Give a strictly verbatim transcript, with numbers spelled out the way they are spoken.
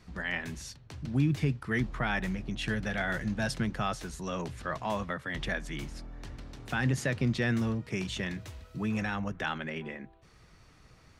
brands. We take great pride in making sure that our investment cost is low for all of our franchisees. Find a second gen location, wing it on with Dominate Inn.